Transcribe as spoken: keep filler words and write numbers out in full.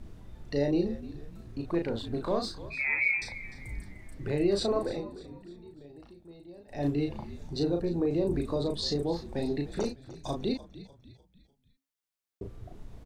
than in equators because variation of angle between the magnetic median and the geographic median because of shape of magnetic field of the